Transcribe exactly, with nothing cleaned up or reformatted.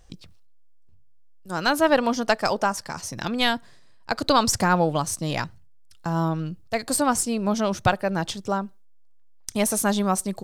No a na záver možno taká otázka asi na mňa. Ako to mám s kávou vlastne ja? Um, tak ako som vlastne možno už párkrát načrtla, ja sa snažím vlastne